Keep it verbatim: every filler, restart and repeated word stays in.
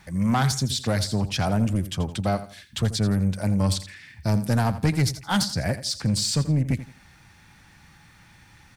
a massive stress or challenge, we've talked about Twitter and, and Musk, um, then our biggest assets can suddenly be